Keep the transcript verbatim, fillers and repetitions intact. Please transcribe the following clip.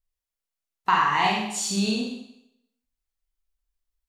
白棋，